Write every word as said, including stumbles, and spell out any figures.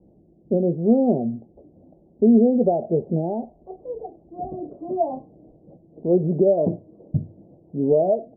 in his room. What do you think about this, Matt? I think it's really cool. Where'd you go? You what?